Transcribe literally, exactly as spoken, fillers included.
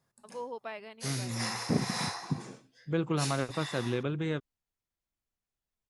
वो हो पाएगा नहीं हो पाएगा। हम्म, बिल्कुल हमारे पास अवेलेबल भी है।